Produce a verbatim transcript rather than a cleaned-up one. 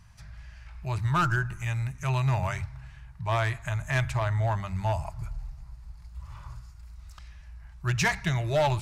was murdered in Illinois by an anti-Mormon mob. Rejecting a wall of